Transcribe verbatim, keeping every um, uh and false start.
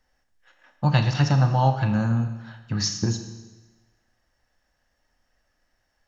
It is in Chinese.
我感觉他家的猫可能有十